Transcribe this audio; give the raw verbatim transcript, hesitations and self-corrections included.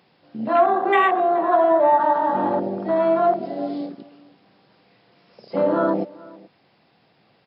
No matter what I say or do, still